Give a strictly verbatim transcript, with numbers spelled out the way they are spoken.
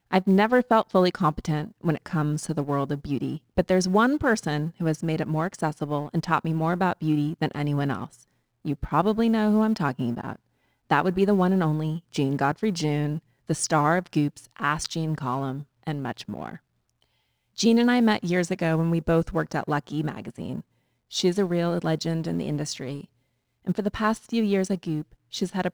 I've never felt fully competent when it comes to the world of beauty, but there's one person who has made it more accessible and taught me more about beauty than anyone else. You probably know who I'm talking about. That would be the one and only Jane Godfrey June, the star of Goop's Ask Jane column, and much more. Jane and I met years ago when we both worked at Lucky magazine. She's a real legend in the industry. And for the past few years at Goop, she's had a